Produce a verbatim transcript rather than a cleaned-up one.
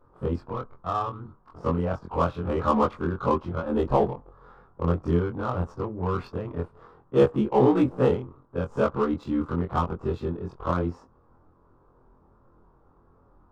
Facebook. Um, somebody asked the question, hey, how much for your coaching? And they told them. I'm like, dude, no, that's the worst thing. If if the only thing that separates you from your competition is price,